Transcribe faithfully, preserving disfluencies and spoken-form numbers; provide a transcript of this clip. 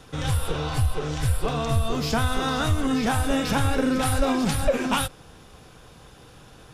روشن شهر کربلا